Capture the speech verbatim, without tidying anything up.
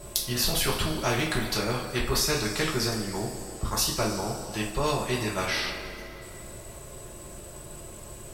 Ils sont surtout agriculteurs et possèdent quelques animaux, principalement des porcs et des vaches.